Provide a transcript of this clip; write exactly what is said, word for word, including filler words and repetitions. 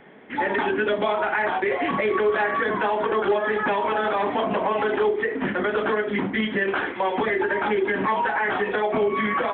And this is about the ice bit. Ain't no that trip down for the water, down for the mouth, something on the joke shit. And metaphorically speaking, my boys are the kicking. I'm the action, they'll hold you down.